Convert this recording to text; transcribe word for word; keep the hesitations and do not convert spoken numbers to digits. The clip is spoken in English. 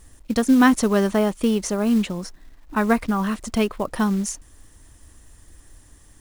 It doesn't matter whether they are thieves or angels. I reckon I'll have to take what comes."